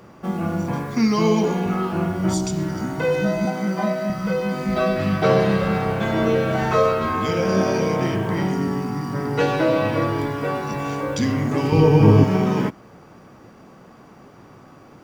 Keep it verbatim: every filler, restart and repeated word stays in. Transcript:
close to you. Let it be to know.